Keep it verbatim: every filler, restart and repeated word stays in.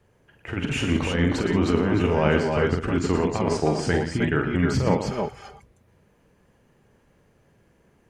Tradition claims it was evangelized by the Prince of Apostles, Saint Peter himself.